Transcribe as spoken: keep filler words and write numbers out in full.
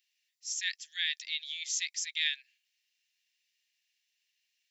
Set red in U six again.